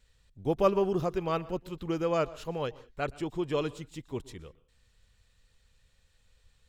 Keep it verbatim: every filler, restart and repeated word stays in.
গোপালবাবুর হাতে মানপত্র তুলে দেওয়ার সময় তার চোখও জলে চিকচিক করছিল।